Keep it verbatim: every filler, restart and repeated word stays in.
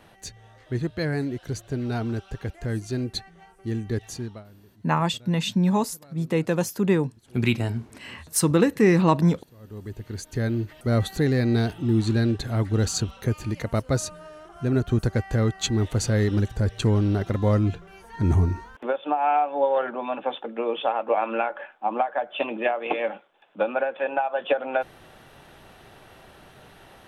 በኢትዮጵያውያን የክርስትና እምነት ተከታዮች ዘንድ የልደት በዓል Náš dnešní host, vítejte ve studiu. Dobrý den. Co byly ty hlavní ቤተክርስቲያን በአውስትራሊያና ኒውዚላንድ አህጉረ ስብከት ሊቀ ጳጳስ ለእምነቱ ተከታዮች መንፈሳዊ መልእክታቸውን አቅርበዋል። እነሆን። በስመ አብ ወወልድ ወመንፈስ ቅዱስ አሐዱ አምላክ አምላካችን እግዚአብሔር በምሕረቱና በቸርነቱ